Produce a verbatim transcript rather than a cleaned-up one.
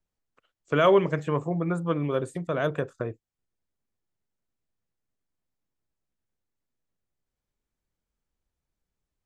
في الاول ما كانش مفهوم بالنسبه للمدرسين، فالعيال كانت خايفه.